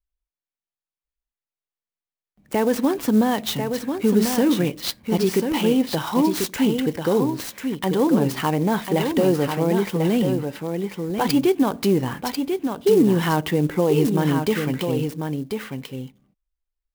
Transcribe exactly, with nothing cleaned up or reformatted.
There was once a merchant was once who was so rich that he could pave so the whole street with gold and almost have enough left over for a little lane. But he did not do that. But he did not. He knew how to employ his money differently.